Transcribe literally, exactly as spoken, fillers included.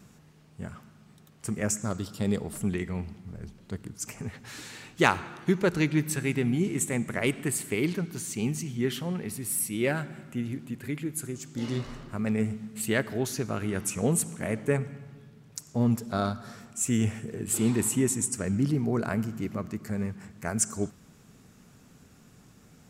Ja, zum ersten habe ich keine Offenlegung, weil da gibt es keine. Ja, Hypertriglyceridämie ist ein breites Feld und das sehen Sie hier schon. Es ist sehr, die, die Triglyceridspiegel haben eine sehr große Variationsbreite und äh, Sie sehen das hier, es ist zwei Millimol angegeben, aber die können ganz grob